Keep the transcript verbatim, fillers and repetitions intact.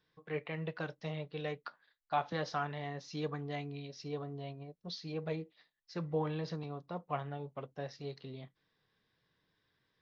Pretend करते हैं कि लाइक काफी आसान है, सीए बन जाएंगे, सीए बन जाएंगे। तो सीए भाई सिर्फ बोलने से नहीं होता, पढ़ना भी पड़ता है सीए के लिए।